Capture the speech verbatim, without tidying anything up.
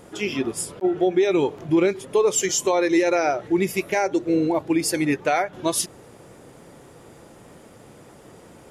atingidas. O bombeiro, durante toda a sua história, ele era unificado com a polícia militar. Nós